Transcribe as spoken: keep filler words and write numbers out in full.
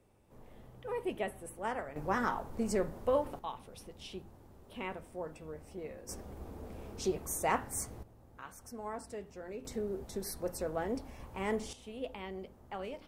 Dorothy gets this letter, and wow, these are both offers that she can't afford to refuse. She accepts, asks Morris to journey to, to Switzerland, and she and Eliot